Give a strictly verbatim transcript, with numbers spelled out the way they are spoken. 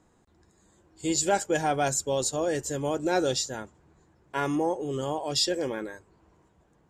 هیچوقت به هوسبازها اعتماد نداشتم، اما اونها عاشق منن.